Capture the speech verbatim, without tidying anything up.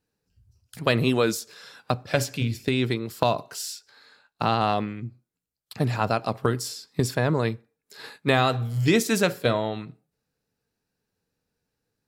when he was a pesky, thieving fox, um, and how that uproots his family. Now, this is a film